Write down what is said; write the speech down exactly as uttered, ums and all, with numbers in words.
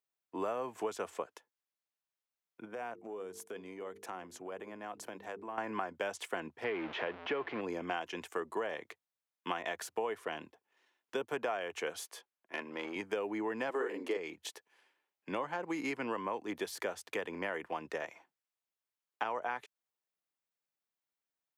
Love was afoot. That was the New York Times wedding announcement headline my best friend Paige had jokingly imagined for Greg, my ex-boyfriend, the podiatrist, and me, though we were never engaged, nor had we even remotely discussed getting married one day. Our act